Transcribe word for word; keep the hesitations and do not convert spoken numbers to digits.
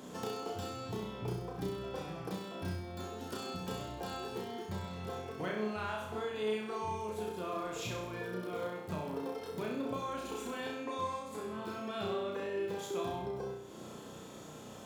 When life's pretty roses are showing their thorn, when the boisterous wind blows and I'm out in a storm,